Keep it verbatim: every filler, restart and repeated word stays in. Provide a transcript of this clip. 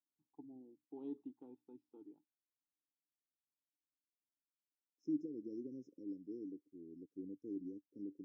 como poética esta historia. Sí, claro, ya digamos, hablando de lo que, lo que uno podría, con lo que